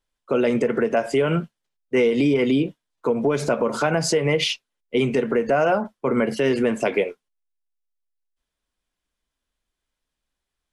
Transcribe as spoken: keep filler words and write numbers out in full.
con la interpretación de Eli Eli, compuesta por Hannah Senesh e interpretada por Mercedes Benzaquén.